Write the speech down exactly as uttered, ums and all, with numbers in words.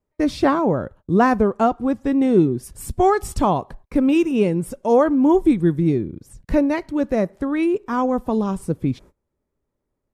the shower, lather up with the news, sports talk, comedians, or movie reviews. Connect with that three-hour philosophy